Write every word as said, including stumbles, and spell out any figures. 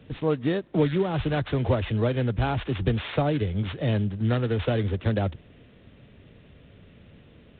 It's legit. Well, you asked an excellent question, right? In the past, it's been sightings, and none of those sightings have turned out to